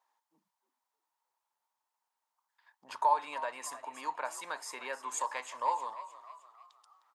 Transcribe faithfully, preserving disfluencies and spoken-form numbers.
De qual linha? Da linha cinco mil pra cima, que seria do soquete novo?